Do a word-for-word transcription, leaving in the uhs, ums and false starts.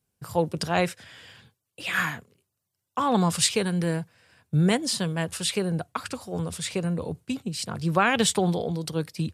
Een groot bedrijf. Ja, allemaal verschillende mensen met verschillende achtergronden, verschillende opinies. Nou, die waarden stonden onder druk die